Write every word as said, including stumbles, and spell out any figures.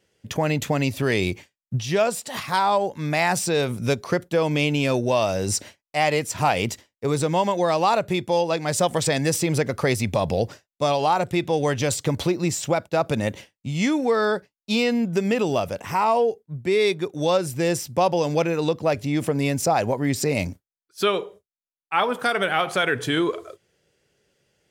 twenty twenty-three, just how massive the crypto mania was at its height. It was a moment where a lot of people, like myself, were saying this seems like a crazy bubble, but a lot of people were just completely swept up in it. You were in the middle of it. How big was this bubble and what did it look like to you from the inside? What were you seeing? So I was kind of an outsider too.